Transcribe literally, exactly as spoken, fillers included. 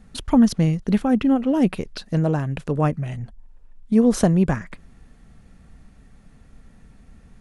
Just promise me that if I do not like it in the land of the white men, you will send me back.